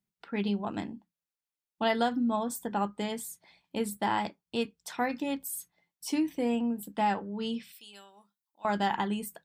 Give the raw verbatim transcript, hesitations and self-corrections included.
Pretty Woman. What I love most about this is that it targets two things that we feel, or that at least